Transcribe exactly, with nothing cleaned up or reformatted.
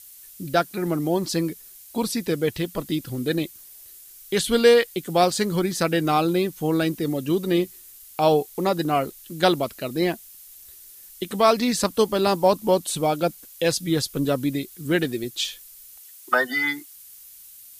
Doctor Manmohan Singh कुर्सी ते बैठे प्रतीत होंदे ने। इस वेले इकबाल सिंह होरी साडे नाल ने, फोन लाइन ते मौजूद ने। आओ उन्हां दे नाल गलबात करदे हां। इकबाल जी, सब तो पहला बहुत बहुत स्वागत एस बी एस पंजाबी दे विहड़े दे विच। मैं जी